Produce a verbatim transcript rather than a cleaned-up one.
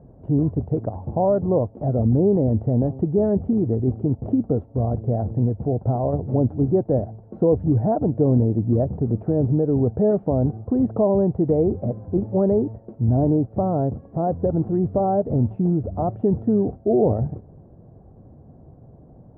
team to take a hard look at our main antenna to guarantee that it can keep us broadcasting at full power once we get there. So if you haven't donated yet to the Transmitter Repair Fund, please call in today at eight one eight, nine eight five, five seven three five and choose option two or